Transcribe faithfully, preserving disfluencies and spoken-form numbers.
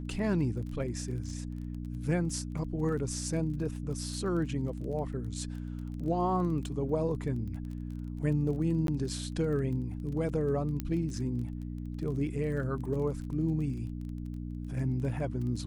canny the place is. Thence upward ascendeth the surging of waters, wan to the welkin, when the wind is stirring, the weather unpleasing, till the air groweth gloomy. Then the heavens